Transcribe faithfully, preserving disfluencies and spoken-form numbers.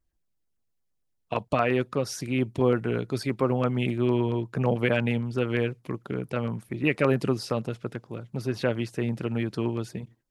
Opa, eu consegui pôr, consegui pôr um amigo que não vê animes a ver, porque está mesmo fixe. E aquela introdução está espetacular. Não sei se já viste a intro no YouTube, assim.